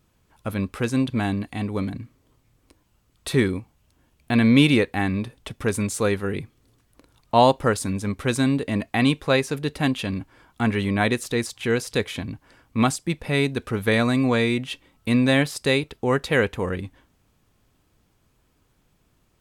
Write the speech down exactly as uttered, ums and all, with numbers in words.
of imprisoned men and women. Two, an immediate end to prison slavery. All persons imprisoned in any place of detention under United States jurisdiction must be paid the prevailing wage in their state or territory